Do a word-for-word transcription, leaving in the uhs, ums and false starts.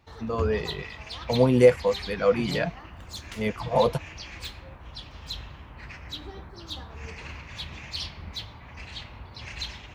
de, o muy lejos de la orilla, eh, como otra.